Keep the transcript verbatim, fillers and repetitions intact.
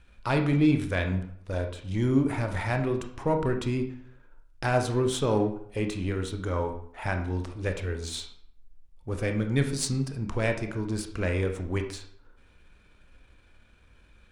I believe then that you have handled property as Rousseau eighty years ago handled letters, with a magnificent and poetical display of wit.